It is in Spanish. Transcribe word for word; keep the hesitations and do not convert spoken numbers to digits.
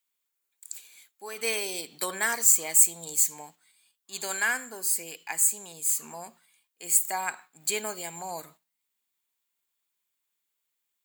puede donarse a sí mismo, y donándose a sí mismo está lleno de amor.